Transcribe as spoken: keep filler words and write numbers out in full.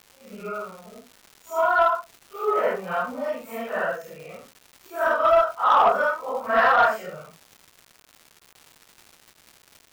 Sonra dur dedim ya, bunları bir tekrar hatırlayayım. Kitabı aldım, okumaya başladım.